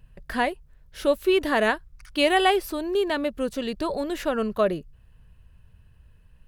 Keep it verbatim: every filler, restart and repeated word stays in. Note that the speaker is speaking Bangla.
ব্যাখ্যায়, শফিঈ ধারা কেরালায় সুন্নি নামে প্রচলিত অনুসরণ করে।